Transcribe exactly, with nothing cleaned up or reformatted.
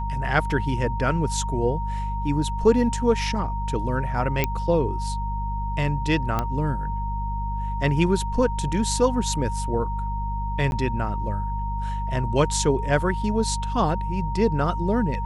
and after he had done with school, he was put into a shop to learn how to make clothes, and did not learn. And he was put to do silversmith's work, and did not learn. And whatsoever he was taught, he did not learn it.